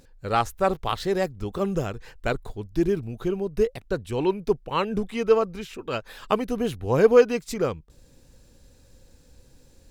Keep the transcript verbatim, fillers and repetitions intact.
রাস্তার পাশের এক দোকানদার তার খদ্দেরের মুখের মধ্যে একটা জ্বলন্ত পান ঢুকিয়ে দেওয়ার দৃশ্যটা আমি তো বেশ ভয়ে ভয়ে দেখছিলাম।